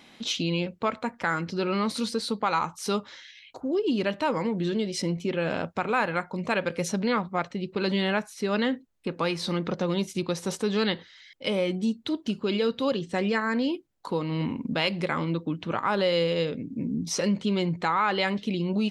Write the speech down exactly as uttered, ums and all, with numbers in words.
vicini, porta accanto, dello nostro stesso palazzo, cui in realtà avevamo bisogno di sentir parlare, raccontare, perché Sabrina fa parte di quella generazione, che poi sono i protagonisti di questa stagione, eh, di tutti quegli autori italiani con un background culturale, sentimentale, anche linguistico,